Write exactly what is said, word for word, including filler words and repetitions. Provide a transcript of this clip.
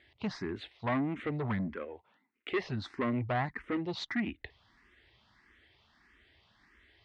Kisses flung from the window, kisses flung back from the street.